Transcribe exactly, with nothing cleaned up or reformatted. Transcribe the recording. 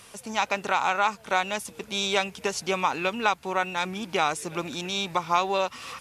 Pastinya akan terarah kerana seperti yang kita sedia maklum laporan media sebelum ini bahawa